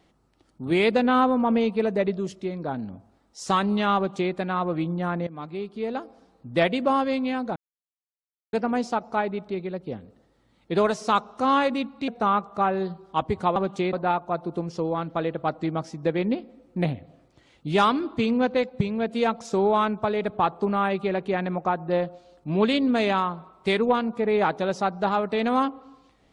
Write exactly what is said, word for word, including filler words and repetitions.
වේදනාව මමේ කියලා දැඩි දෘෂ්ටියෙන් ගන්නවා. සංඥාව චේතනාව විඤ්ඤාණය මගේ කියලා දැඩි භාවයෙන් එයා ගන්නවා. ඒක තමයි සක්කාය දිට්ඨිය කියලා කියන්නේ. එතකොට සක්කාය දිට්ඨිය තාක්කල් අපි කවව චේතනාවක්වත් උතුම් සෝවාන් ඵලයට පත්වීමක් සිද්ධ වෙන්නේ නැහැ. යම් පින්වතෙක් පින්වතියක් සෝවාන් ඵලයට පත් වුණායි කියලා කියන්නේ මොකද්ද? මුලින්ම යා තෙරුවන් කෙරේ අචල සද්ධාවට එනවා.